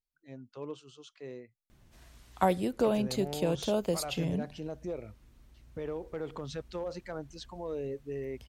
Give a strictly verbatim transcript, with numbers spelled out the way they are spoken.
en todos los usos que Are you going to Kyoto this June? Aquí en la Tierra. Pero, pero el concepto básicamente es como de, de